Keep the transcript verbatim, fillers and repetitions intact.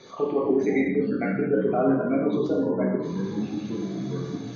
خطوه كويسه جدا في انك تبدا تتعلم امان، خصوصا انك